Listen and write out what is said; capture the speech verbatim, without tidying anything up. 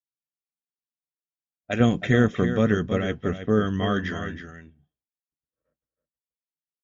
I don't care for butter, but I prefer margarine.